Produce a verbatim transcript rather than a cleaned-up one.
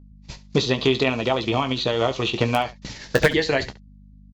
Missus N Q's down in the gullies behind me, so hopefully she can uh, repeat yesterday's